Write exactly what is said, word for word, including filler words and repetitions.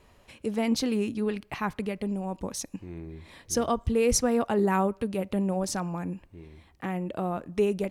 eventually you will have to get to know a person. Mm. So a place where you're allowed to get to know someone mm. and uh, they get